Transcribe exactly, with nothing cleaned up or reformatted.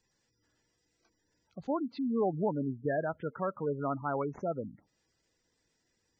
A forty-two-year-old woman is dead after a car collision on Highway seven.